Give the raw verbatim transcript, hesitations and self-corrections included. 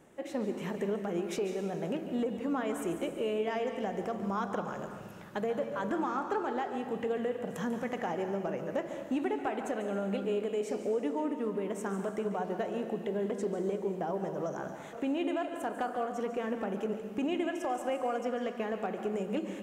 ലക്ഷം വിദ്യാർത്ഥികൾ പരീക്ഷ എഴുതുന്നുണ്ടെങ്കിൽ ലഭ്യമായ സീറ്റ് ഏഴായിരത്തിലധികം മാത്രമാണ്. അതായത് അത് മാത്രമല്ല ഈ കുട്ടികളുടെ ഒരു പ്രധാനപ്പെട്ട കാര്യം എന്ന് പറയുന്നത്, ഇവിടെ പഠിച്ചിറങ്ങണമെങ്കിൽ ഏകദേശം ഒരു കോടി രൂപയുടെ സാമ്പത്തിക ബാധ്യത ഈ കുട്ടികളുടെ ചുമലിലേക്ക് ഉണ്ടാവും എന്നുള്ളതാണ്. പിന്നീട് ഇവർ സർക്കാർ കോളേജിലൊക്കെയാണ് പഠിക്കുന്നത്, പിന്നീട് ഇവർ സ്വാശ്രയ കോളേജുകളിലൊക്കെയാണ് പഠിക്കുന്നതെങ്കിൽ